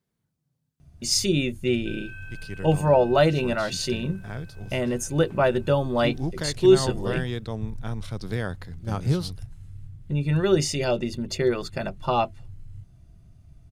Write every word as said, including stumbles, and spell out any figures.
You see the overall lighting in our scene, and it's lit by the dome light hoe, hoe exclusively. Kijk je nou waar je dan aan gaat werken? Nou, heel... And you can really see how these materials kind of pop